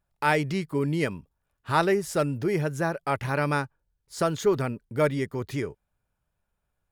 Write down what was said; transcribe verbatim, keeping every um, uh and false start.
आइडीको नियम हालै सन् दुई हजार अठारमा संशोधन गरिएको थियो।